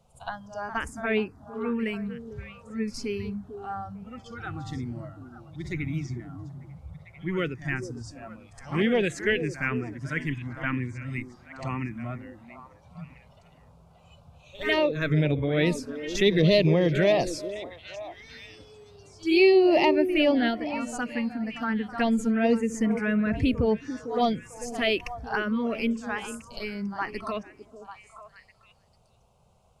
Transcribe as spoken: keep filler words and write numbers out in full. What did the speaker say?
And uh, that's a very grueling routine. Um, we don't enjoy that much anymore. We take it easy now. We wear the pants in this family. And we wear the skirt in this family because I came from a family with a really dominant mother. Hello, heavy metal boys. Shave your head and wear a dress. Do you ever feel now that you're suffering from the kind of Guns N' Roses syndrome where people want to take uh, more interest in like the goth